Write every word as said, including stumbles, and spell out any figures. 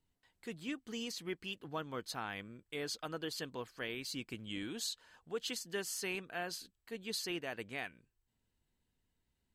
Could you please repeat one more time is another simple phrase you can use, which is the same as could you say that again?